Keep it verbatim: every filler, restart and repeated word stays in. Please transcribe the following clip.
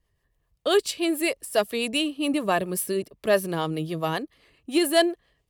أچھ ہٕنٛزِ سفیدی ہٕنٛدِ ورمہٕ سۭتۍ پرٛزناونہٕ یِوان یہِ زن